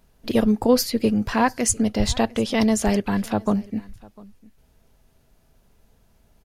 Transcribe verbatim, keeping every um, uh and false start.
Mit ihrem großzügigen Park ist mit der Stadt durch eine Seilbahn verbunden.